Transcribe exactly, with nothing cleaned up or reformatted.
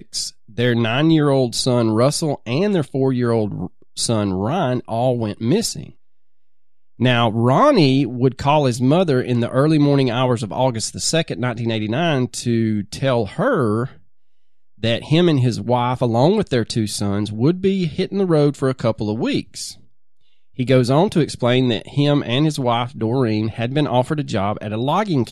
their nine-year-old son, Russell, and their four-year-old son, Ryan, all went missing. Now, Ronnie would call his mother in the early morning hours of August the second, nineteen eighty-nine, to tell her that him and his wife, along with their two sons, would be hitting the road for a couple of weeks. He goes on to explain that him and his wife, Doreen, had been offered a job at a logging